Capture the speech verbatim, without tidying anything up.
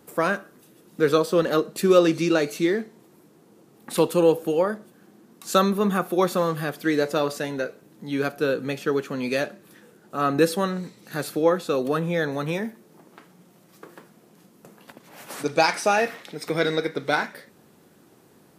front. There's also an L two L E D lights here. So a total of four. Some of them have four, some of them have three. That's how I was saying that you have to make sure which one you get. Um, this one has four, so one here and one here. The back side, let's go ahead and look at the back.